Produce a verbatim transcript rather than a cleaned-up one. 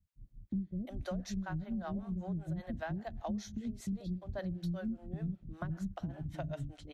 Im deutschsprachigen Raum wurden seine Werke ausschließlich unter dem Pseudonym Max Brand veröffentlicht.